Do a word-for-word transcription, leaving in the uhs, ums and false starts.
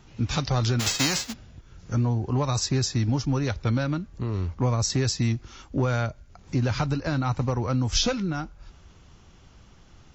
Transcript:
نتحدثوا على الجانب السياسي، أنه الوضع السياسي مش مريح تماما. م. الوضع السياسي وإلى حد الآن أعتبر أنه فشلنا